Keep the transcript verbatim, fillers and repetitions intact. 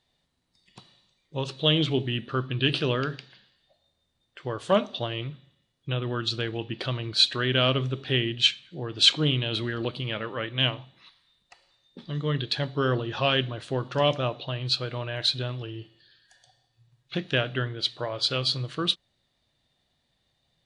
Both planes will be perpendicular to our front plane. In other words, they will be coming straight out of the page or the screen as we are looking at it right now. I'm going to temporarily hide my fork dropout plane so I don't accidentally pick that during this process. In the first